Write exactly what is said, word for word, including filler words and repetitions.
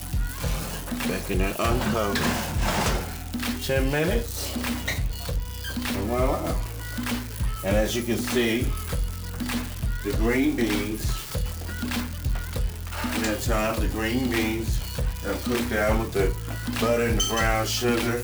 Checking it uncovered. ten minutes. And voila. And as you can see, the green beans, in that time, the green beans that I cooked down with the butter and the brown sugar.